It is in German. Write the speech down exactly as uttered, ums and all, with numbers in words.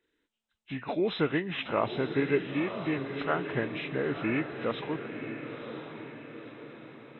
Die Große Ringstraße bildet neben dem Frankenschnellweg das Rückufer.